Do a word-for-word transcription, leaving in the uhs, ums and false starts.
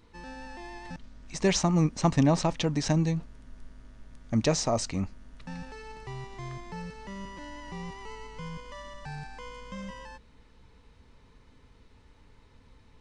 Is there some, something else after this ending? I'm just asking.